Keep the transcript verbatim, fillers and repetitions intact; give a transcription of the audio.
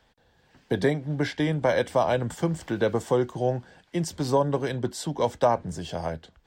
Bedenken bestehen bei etwa einem Fünftel der Bevölkerung, insbesondere in Bezug auf Datensicherheit.